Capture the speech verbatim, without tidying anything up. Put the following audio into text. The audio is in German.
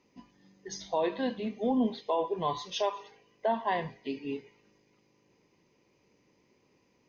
Ist heute die Wohnungsbaugenossenschaft Daheim eG.